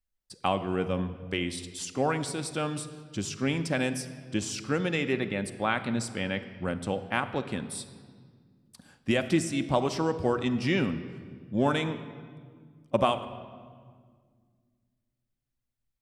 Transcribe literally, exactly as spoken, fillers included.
algorithm-based scoring systems to screen tenants discriminated against Black and Hispanic rental applicants. The F T C published a report in June warning about